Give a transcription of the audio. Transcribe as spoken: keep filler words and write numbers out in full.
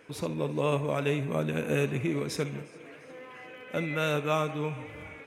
صلى الله عليه وعلى آله وسلم. أما بعد،